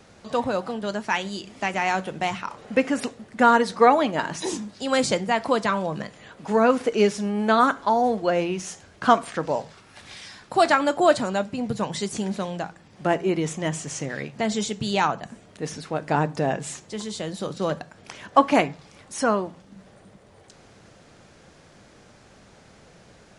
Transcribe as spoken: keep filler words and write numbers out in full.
都会有更多的翻译，大家要准备好。Because God is growing us. 因为神在扩张我们。Growth is not always comfortable. 扩张的过程呢，并不总是轻松的。But it is necessary. 但是是必要的。This is what God does. 这是神所做的。Okay, so